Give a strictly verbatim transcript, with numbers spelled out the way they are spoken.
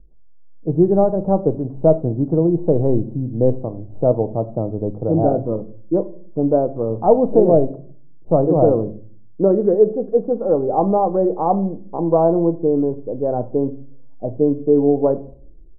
if you're not going to count the interceptions, you could at least say, hey, he missed on several touchdowns that they could have had. Some bad throws. Yep, some bad throws. I will say, like, sorry, go ahead. Early. No, you're good. It's just it's just early. I'm not ready. I'm I'm riding with Jameis again. I think I think they will write